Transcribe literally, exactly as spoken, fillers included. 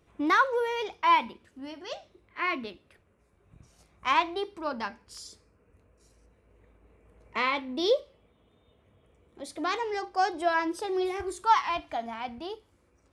Now we will add it. We will add it. Add the products. Add the. उसके बाद हम लोग को जो आंसर मिला है उसको ऐड करना है. Add the